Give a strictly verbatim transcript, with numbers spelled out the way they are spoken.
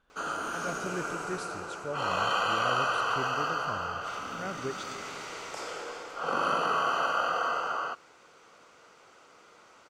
and at a little distance from them the Arabs kindled a fire, round which